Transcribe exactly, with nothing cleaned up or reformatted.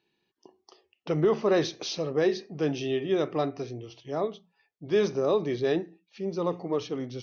També ofereix serveis d'enginyeria de plantes industrials, des del disseny fins a la comercialització.